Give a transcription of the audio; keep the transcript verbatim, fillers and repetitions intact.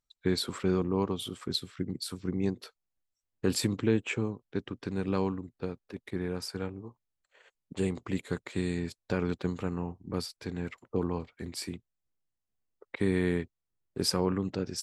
que sufre dolor o sufre sufrimi- sufrimiento. El simple hecho de tú tener la voluntad de querer hacer algo ya implica que tarde o temprano vas a tener dolor en sí, que esa voluntad es